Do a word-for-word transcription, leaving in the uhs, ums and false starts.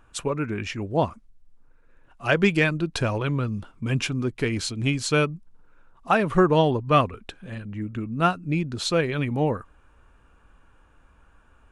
It's what it is you want. I began to tell him and mentioned the case, and he said, I have heard all about it, and you do not need to say any more.